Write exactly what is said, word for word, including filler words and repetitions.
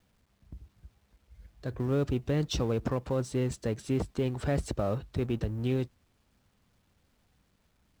The group eventually proposes the existing festival to be the new